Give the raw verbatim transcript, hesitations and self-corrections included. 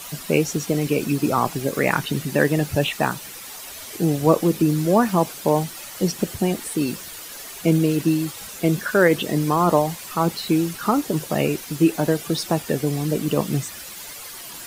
The face is going to get you the opposite reaction because they're going to push back. What would be more helpful is to plant seeds and maybe encourage and model how to contemplate the other perspective, the one that you don't miss